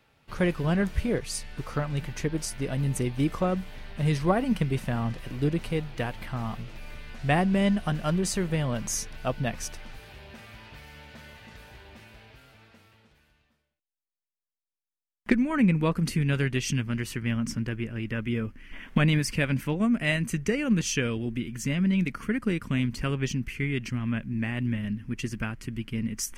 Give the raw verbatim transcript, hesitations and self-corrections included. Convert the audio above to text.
Critic Leonard Pierce, who currently contributes to the Onion's A V Club, and whose writing can be found at ludikid dot com. Mad Men on Under Surveillance, up next. Good morning and welcome to another edition of Under Surveillance on W L E W. My name is Kevin Fulham, and today on the show we'll be examining the critically acclaimed television period drama Mad Men, which is about to begin its